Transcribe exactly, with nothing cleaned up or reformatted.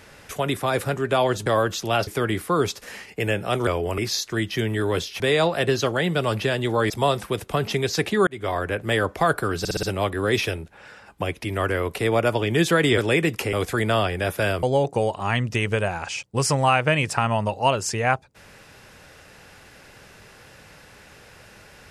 two thousand five hundred dollars charged last thirty-first in an unreal one. Street Junior was bail at his arraignment on January's month with punching a security guard at Mayor Parker's inauguration. Mike DiNardo, K Y W News Radio, related K O three nine F M. Local, I'm David Ash. Listen live anytime on the Odyssey app.